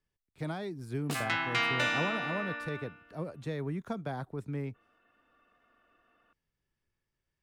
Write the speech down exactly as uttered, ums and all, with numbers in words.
Can I zoom backwards here? I want to I want to take it. Oh, Jay, will you come back with me?